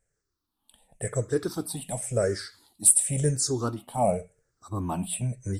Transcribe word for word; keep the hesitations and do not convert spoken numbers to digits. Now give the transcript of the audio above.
Der komplette Verzicht auf Fleisch ist vielen zu radikal, aber manchen nicht.